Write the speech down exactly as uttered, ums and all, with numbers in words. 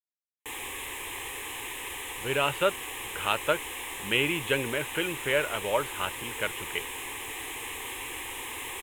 وراثت، گھاتک، میری جنگ میں فلم فیئر ایوارڈز حاصل کر چکے